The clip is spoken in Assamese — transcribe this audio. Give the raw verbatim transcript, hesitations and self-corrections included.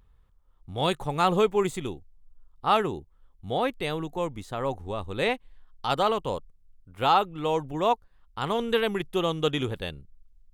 মই খঙাল হৈ পৰিছিলো আৰু মই তেওঁলোকৰ বিচাৰক হোৱা হ'লে আদালতত ড্ৰাগ লৰ্ডবোৰক আনন্দেৰে মৃত্যুদণ্ড দিলোহেঁতেন।